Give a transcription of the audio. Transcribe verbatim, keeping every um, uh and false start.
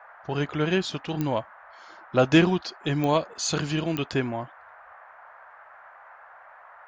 pour éclairer ce tournoi. La Déroute et moi servirons de témoins.